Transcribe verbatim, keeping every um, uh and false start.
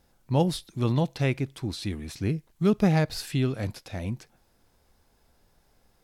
Most will not take it too seriously, will perhaps feel entertained,